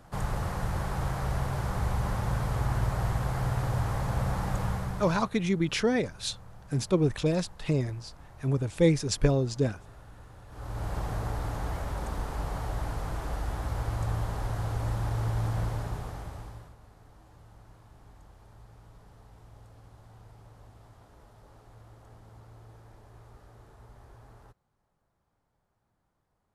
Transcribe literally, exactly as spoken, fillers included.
Oh, how could you betray us? And stood with clasped hands and with a face as pale as death.